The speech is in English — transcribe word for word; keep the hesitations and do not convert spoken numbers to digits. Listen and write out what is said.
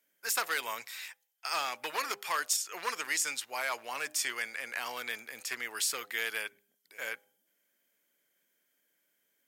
It's not very long. Uh, but one of the parts, one of the reasons why I wanted to, and, and Alan and, and Timmy were so good at, at